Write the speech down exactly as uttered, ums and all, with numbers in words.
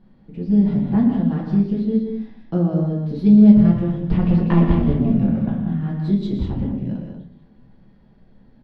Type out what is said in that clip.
就是很单纯嘛，其实就是呃，只是因为他就是他就是爱他的女儿嘛，那他支持他的女儿。